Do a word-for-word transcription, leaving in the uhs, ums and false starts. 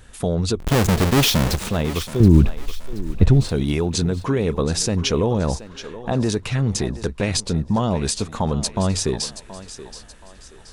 forms a pleasant addition to flavor food. It also yields an agreeable essential oil, and is accounted the best and mildest of common spices.